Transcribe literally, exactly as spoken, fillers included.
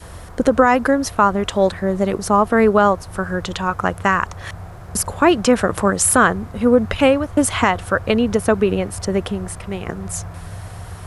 But the bridegroom's father told her that it was all very well for her to talk like that. It was quite different for his son, who would pay with his head for any disobedience to the king's commands.